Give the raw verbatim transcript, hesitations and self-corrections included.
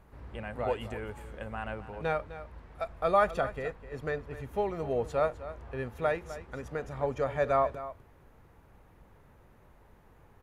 you know, right. what you do if, in a man overboard. Now, a life jacket is meant, if you fall in the water, it inflates, and it's meant to hold your head up